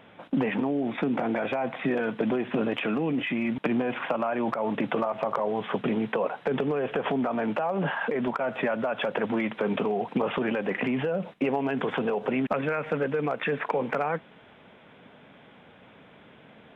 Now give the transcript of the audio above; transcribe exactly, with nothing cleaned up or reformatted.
Deci nu sunt angajați pe doisprezece luni și primesc salariul ca un titular sau ca un suprimitor. Pentru noi este fundamental. Educația a dat ce a trebuit pentru măsurile de criză. E momentul să ne oprim. Aș vrea să vedem acest contract